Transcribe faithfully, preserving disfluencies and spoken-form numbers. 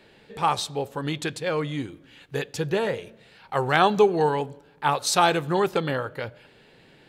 Possible for me to tell you that today, around the world, outside of North America,